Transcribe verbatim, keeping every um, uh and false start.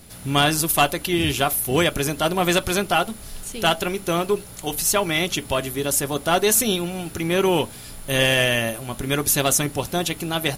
Mas o fato é que já foi apresentado, uma vez apresentado, está tramitando oficialmente, pode vir a ser votado. E assim, um primeiro, é, uma primeira observação importante é que, na verdade,